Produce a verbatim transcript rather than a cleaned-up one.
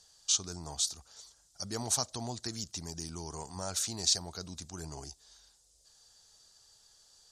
del nostro. Abbiamo fatto molte vittime dei loro, ma al fine siamo caduti pure noi.